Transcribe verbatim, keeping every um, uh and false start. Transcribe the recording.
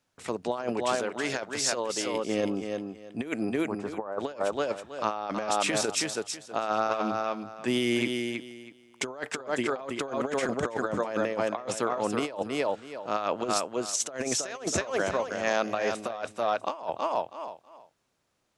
for the blind, which is a rehab, rehab facility, facility in, in Newton, Newton, which is where I live, where I live uh, Massachusetts. Massachusetts. Um, the director of the outdoor enrichment program, program by the name of Arthur, Arthur O'Neill uh, was, uh, was starting a sailing, sailing program, program. And I thought, thought, oh, oh, oh.